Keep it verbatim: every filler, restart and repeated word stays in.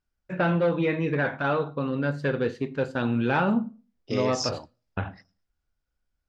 Estando bien hidratado con unas cervecitas a un lado, no va a pasar Eso. nada.